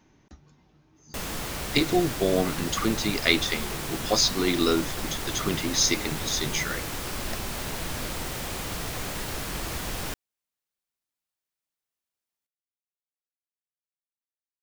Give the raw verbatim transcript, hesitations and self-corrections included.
People born in twenty eighteen will possibly live into the twenty-second century.